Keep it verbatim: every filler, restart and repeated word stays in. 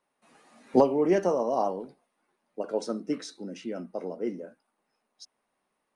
La glorieta de dalt, la que els antics coneixien per la Vella,